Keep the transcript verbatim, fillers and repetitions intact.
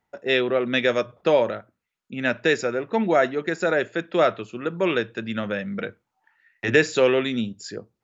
euro al megawattora, in attesa del conguaglio che sarà effettuato sulle bollette di novembre. Ed è solo l'inizio.